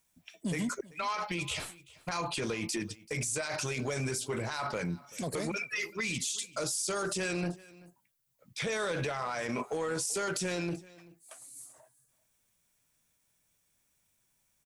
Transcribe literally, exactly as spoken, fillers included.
Mm-hmm. It could not be calculated exactly when this would happen. Okay. But when they reached a certain paradigm or a certain